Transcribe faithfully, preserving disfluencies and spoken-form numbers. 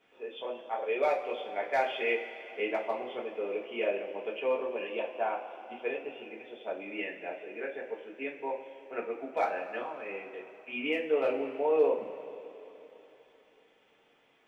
Son arrebatos en la calle, eh, la famosa metodología de los motochorros, bueno, y hasta diferentes ingresos a viviendas. Eh, gracias por su tiempo, bueno, preocupadas, ¿no? Eh, pidiendo de algún modo